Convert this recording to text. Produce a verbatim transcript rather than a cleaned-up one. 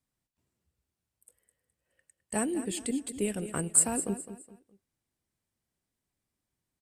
Dann bestimmt deren Anzahl und